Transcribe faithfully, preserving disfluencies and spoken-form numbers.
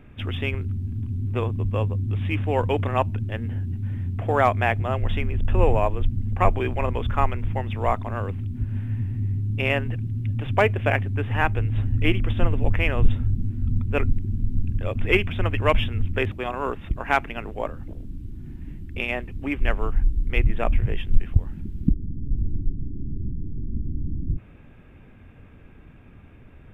So we're seeing the, the, the, the seafloor open up and pour out magma, and we're seeing these pillow lavas, probably one of the most common forms of rock on Earth. And despite the fact that this happens, eighty percent of the volcanoes, that eighty percent of the eruptions basically on Earth are happening underwater. And we've never made these observations before.